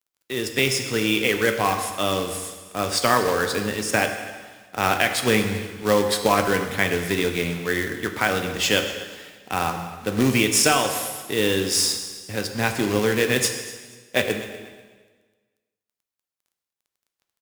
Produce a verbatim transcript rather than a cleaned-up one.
is basically a ripoff of, of Star Wars, and it's that uh, X-Wing Rogue Squadron kind of video game where you're, you're piloting the ship. Um, the movie itself is has Matthew Lillard in it, and